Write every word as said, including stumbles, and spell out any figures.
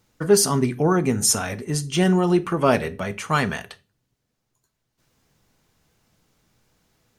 Service on the Oregon side is generally provided by TriMet.